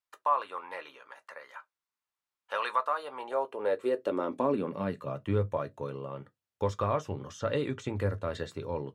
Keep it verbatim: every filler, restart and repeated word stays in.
paljon neliömetrejä. He olivat aiemmin joutuneet viettämään paljon aikaa työpaikoillaan, koska asunnossa ei yksinkertaisesti ollut